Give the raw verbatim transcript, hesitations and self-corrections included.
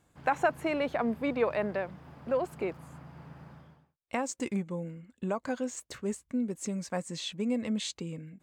Das erzähle ich am Videoende. Los geht's! Erste Übung: lockeres Twisten bzw. Schwingen im Stehen.